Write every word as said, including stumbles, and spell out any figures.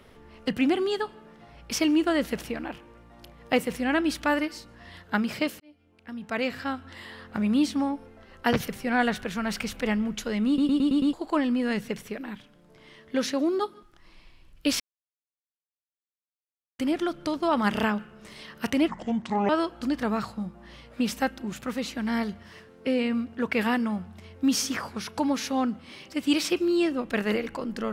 El primer miedo es el miedo a decepcionar. A decepcionar a mis padres, a mi jefe, a mi pareja, a mí mismo, a decepcionar a las personas que esperan mucho de mí. Ojo con el miedo a decepcionar. Lo segundo es tenerlo todo amarrado, a tener controlado dónde trabajo, mi estatus profesional, eh, lo que gano, mis hijos, cómo son. Es decir, ese miedo a perder el control.